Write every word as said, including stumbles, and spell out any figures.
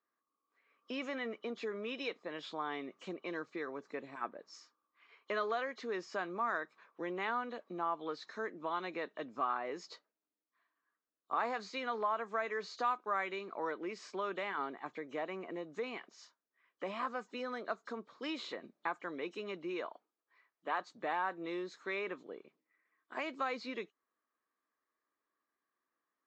Even an intermediate finish line can interfere with good habits. In a letter to his son Mark, renowned novelist Kurt Vonnegut advised, "I have seen a lot of writers stop writing or at least slow down after getting an advance. They have a feeling of completion after making a deal. That's bad news creatively. I advise you to